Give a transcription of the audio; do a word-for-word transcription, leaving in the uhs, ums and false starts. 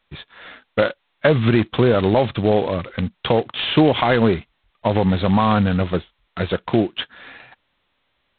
but every player loved Walter and talked so highly of him as a man and of his, as a coach.